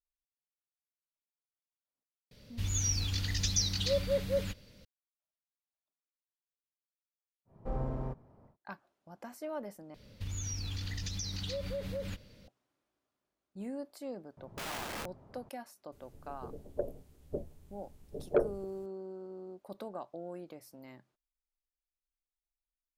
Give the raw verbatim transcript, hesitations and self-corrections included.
あ、私はですね、YouTube とかポッドキャストとかを聞くことが多いですね。